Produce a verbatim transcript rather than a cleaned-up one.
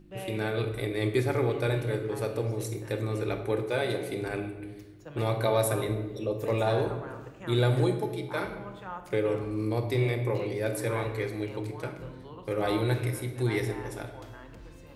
Al final en- empieza a rebotar entre los átomos internos de la puerta y al final no acaba saliendo del otro lado. Y la muy poquita, pero no tiene probabilidad cero, aunque es muy poquita, pero hay una que sí pudiese pasar.